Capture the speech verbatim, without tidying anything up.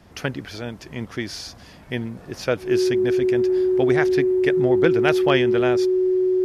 twenty percent increase in itself is significant, but we have to get more built, and that's why in the last